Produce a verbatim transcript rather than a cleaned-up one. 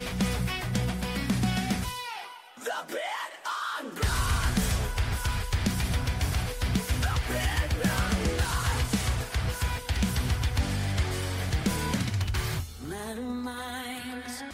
Never mind.